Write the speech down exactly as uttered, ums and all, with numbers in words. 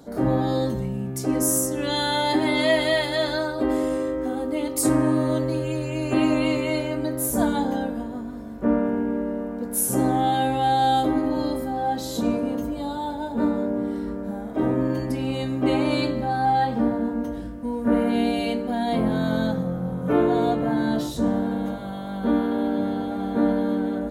כל בית ישראל הנתונים בצרה, בצרה ובשביה, העומדים בין בים ובין בים הבשה.